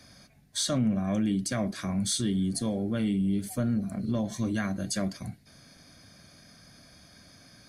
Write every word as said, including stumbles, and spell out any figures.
圣劳里教堂是一座位于芬兰洛赫亚的教堂。